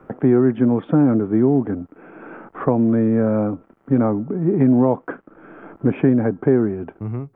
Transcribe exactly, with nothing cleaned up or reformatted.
the original sound of the organ from the, uh, you know, in rock Machine Head period. Mm-hmm.